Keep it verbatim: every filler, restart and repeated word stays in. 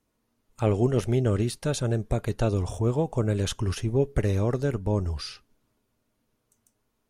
Algunos minoristas han empaquetado el juego con el exclusivo Pre-Order Bonus.